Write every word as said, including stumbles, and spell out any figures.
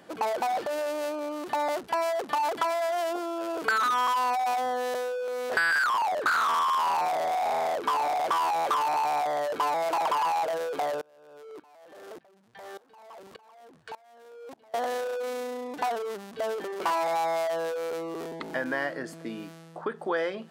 And that is the quick way